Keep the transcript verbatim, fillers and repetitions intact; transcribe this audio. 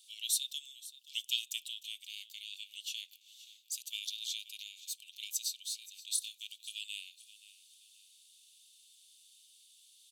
Rosatomu, lítali titulky, kde Karel Havlíček se tvářil, že teda spolupráce s Rusy do stavby Dukovany